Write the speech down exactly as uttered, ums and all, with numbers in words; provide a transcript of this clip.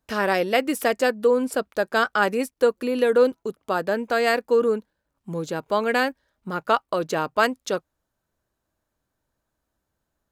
थारायल्ल्या दिसाच्या दोन सप्तकां आदींच तकली लडोवन उत्पादन तयार करून म्हज्या पंगडान म्हाका अजापान चक्क